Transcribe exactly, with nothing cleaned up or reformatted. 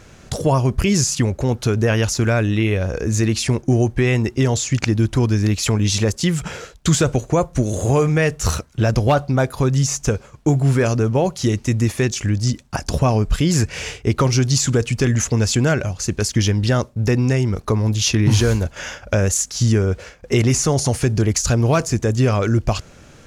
trois reprises, si on compte derrière cela les euh, élections européennes et ensuite les deux tours des élections législatives. Tout ça pourquoi ? Pour remettre la droite macroniste au gouvernement, qui a été défaite, je le dis, à trois reprises. Et quand je dis sous la tutelle du Front National, alors c'est parce que j'aime bien dead name, comme on dit chez les jeunes, euh, ce qui euh, est l'essence en fait de l'extrême droite, c'est-à-dire le parti